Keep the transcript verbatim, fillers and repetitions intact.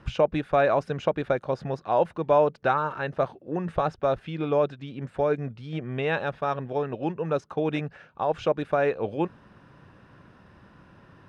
Shopify, aus dem Shopify-Kosmos aufgebaut. Da einfach unfassbar viele Leute, die ihm folgen, die mehr erfahren wollen rund um das Coding auf Shopify, rund